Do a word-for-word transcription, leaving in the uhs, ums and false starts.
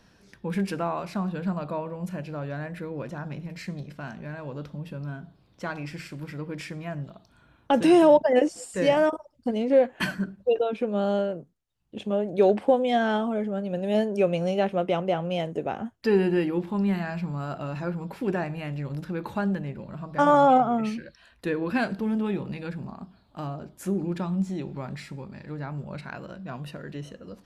我是直到上学上到高中才知道，原来只有我家每天吃米饭，原来我的同学们家里是时不时都会吃面的啊。对呀，我感觉西安的话肯定是这个什么什么油泼面啊，或者什么你们那边有名的叫什么 biang biang 面，对吧？对对对，油泼面呀、什么呃，还有什么裤带面这种，就特别宽的那种，然后 biang biang 面也是。对，我看多伦多有那个什么呃子午路张记，我不知道你吃过没，肉夹馍啥的，凉皮儿这些的。